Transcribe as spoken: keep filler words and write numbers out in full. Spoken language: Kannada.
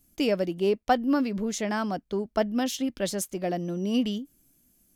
ಮೂರ್ತಿಯವರಿಗೆ ಪದ್ಮವಿಭೂಷಣ ಮತ್ತು ಪದ್ಮಶ್ರೀ ಪ್ರಶಸ್ತಿಗಳನ್ನು ನೀಡಿ